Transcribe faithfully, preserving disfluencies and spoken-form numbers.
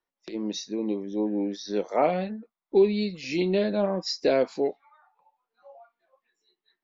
Times d unebdu d uzɣal ur yi-ǧǧin ara ad steɛfuɣ.